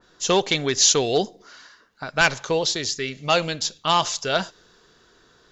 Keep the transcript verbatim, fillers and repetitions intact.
talking with Saul. Uh, that, of course, is the moment after